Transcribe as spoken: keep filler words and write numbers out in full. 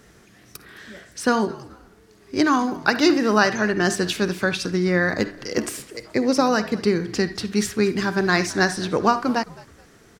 So, you know, I gave you the lighthearted message for the first of the year. It, it's, it was all I could do to, to be sweet and have a nice message, but welcome back.